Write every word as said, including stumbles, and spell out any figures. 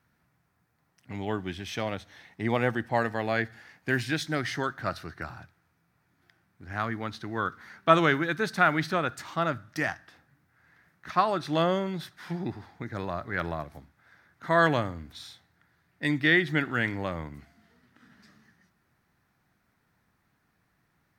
And the Lord was just showing us, He wanted every part of our life. There's just no shortcuts with God, with how He wants to work. By the way, we, at this time, we still had a ton of debt. College loans, whew, we got a lot. We had a lot of them. Car loans, engagement ring loan.